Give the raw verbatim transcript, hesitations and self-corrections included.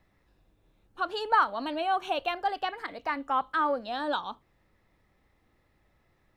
พอพี่บอกว่ามันไม่โอเคแก้มก็เลยแก้ปัญหาด้วยการก๊อปเอาอย่างเงี้ยเหรอ